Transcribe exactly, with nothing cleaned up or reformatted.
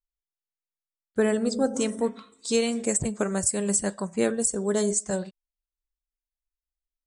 Pero al mismo tiempo quieren que esta información les sea confiable, segura y estable.